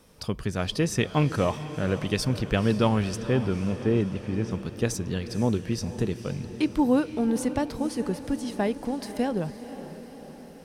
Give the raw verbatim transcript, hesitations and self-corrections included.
Entreprise à acheter, c'est Anchor, l'application qui permet d'enregistrer, de monter et de diffuser son podcast directement depuis son téléphone. Et pour eux, on ne sait pas trop ce que Spotify compte faire de leur